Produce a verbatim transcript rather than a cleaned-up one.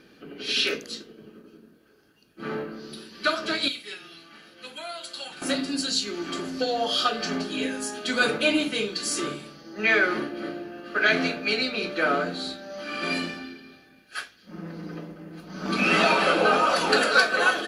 Shit. Doctor Evil, the World Court sentences you to four hundred years. Do you have anything to say? No, but I think Minnie does.